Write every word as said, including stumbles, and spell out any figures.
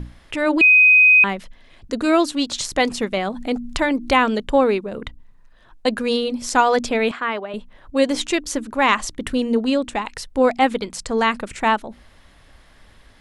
After a week drive, the girls reached Spencervale and turned down the Torrey Road, a green, solitary highway where the strips of grass between the wheel tracks bore evidence to lack of travel.